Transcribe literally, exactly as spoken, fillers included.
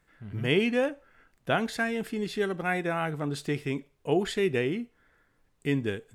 Mm-hmm. Mede dankzij een financiële bijdrage van de stichting O C D in de